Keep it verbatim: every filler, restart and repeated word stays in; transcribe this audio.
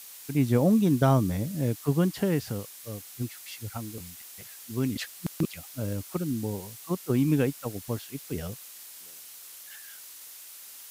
그리 이제 옮긴 다음에 예 그 근처에서 어 경축식을 한 건 이제 이번이 처음이죠. 예 그런 뭐 그것도 의미가 있다고 볼 수 있고요. 네.